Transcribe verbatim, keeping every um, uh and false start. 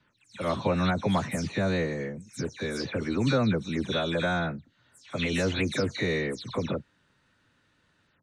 trabajó en una como agencia de, de, de servidumbre, donde literal eran familias ricas que pues, contra